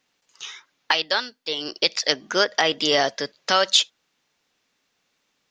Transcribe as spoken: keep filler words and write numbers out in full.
I don't think it's a good idea to touch